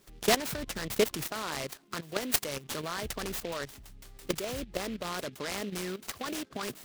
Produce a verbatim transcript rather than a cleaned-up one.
Jennifer turned fifty-five on Wednesday, July twenty-fourth, the day Ben bought a brand new twenty point